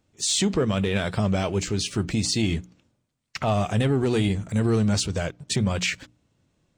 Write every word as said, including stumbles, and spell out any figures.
Super Monday Night Combat, which was for P C. Uh, I never really, I never really messed with that too much.